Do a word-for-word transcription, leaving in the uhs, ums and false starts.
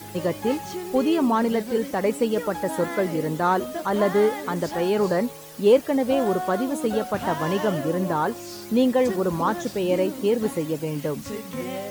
வணிகத்தில் புதிய மாநிலத்தில் தடை செய்யப்பட்ட சொற்கள் இருந்தால் அல்லது அந்த பெயருடன் ஏற்கனவே ஒரு பதிவு செய்யப்பட்ட வணிகம் இருந்தால் நீங்கள் ஒரு மாற்று பெயரை தேர்வு செய்ய வேண்டும்.